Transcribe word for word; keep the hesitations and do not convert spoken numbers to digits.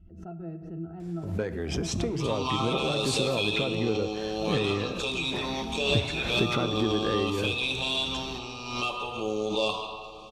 suburbs and, and not beggars. It stings a lot of people. They don't like this at all. They try to give it a, a they try to give it a uh,